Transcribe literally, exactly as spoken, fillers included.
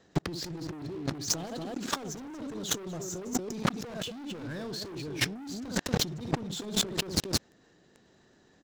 possível por SAD e fazer uma transformação equitativa, né? Ou seja, justa, que dê condições para que as pessoas